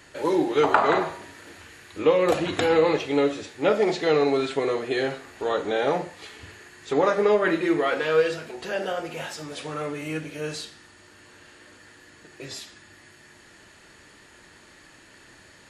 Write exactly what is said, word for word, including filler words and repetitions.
Whoa, there we go. A lot of heat going on, as you can notice. Nothing's going on with this one over here right now. So what I can already do right now is I can turn down the gas on this one over here because it's